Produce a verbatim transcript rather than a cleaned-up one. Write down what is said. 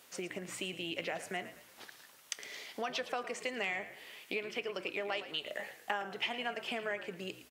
so you can see the adjustment. Once you're focused in there, you're going to take a look at your light meter. Um, depending on the camera, it could be